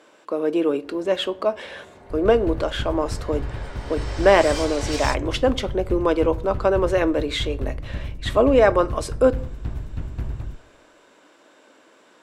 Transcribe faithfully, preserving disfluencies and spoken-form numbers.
vagy írói túlzásokkal, hogy megmutassam azt, hogy, hogy merre van az irány. Most nem csak nekünk magyaroknak, hanem az emberiségnek. És valójában az öt